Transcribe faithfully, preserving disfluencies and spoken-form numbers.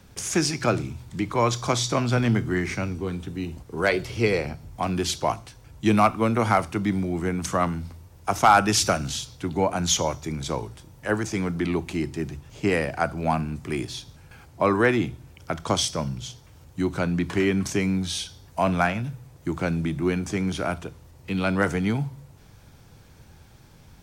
physically, because customs and immigration going to be right here on the spot. You're not going to have to be moving from a far distance to go and sort things out. Everything would be located here at one place. Already at customs, you can be paying things online. You can be doing things at Inland Revenue.